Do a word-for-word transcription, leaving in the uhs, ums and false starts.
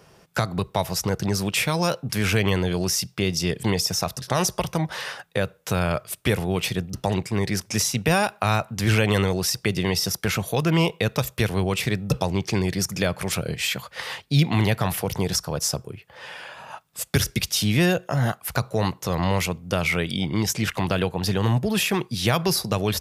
Как бы пафосно это ни звучало, движение на велосипеде вместе с автотранспортом – это в первую очередь дополнительный риск для себя, а движение на велосипеде вместе с пешеходами – это в первую очередь дополнительный риск для окружающих. И мне комфортнее рисковать собой. В перспективе, в каком-то, может, даже и не слишком далеком зеленом будущем, я бы с удовольствием